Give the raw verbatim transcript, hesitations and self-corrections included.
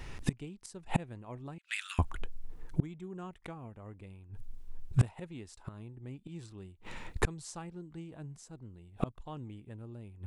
The gates of heaven are lightly locked. We do not guard our gain. The heaviest hind may easily come silently and suddenly upon me in a lane.